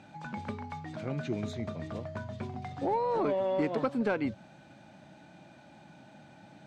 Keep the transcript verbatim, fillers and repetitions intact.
다람쥐 원숭이 같아? 오, 얘 똑같은 자리